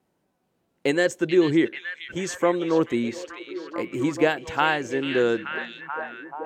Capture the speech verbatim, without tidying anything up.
And that's the deal here. He's from the Northeast. He's got ties into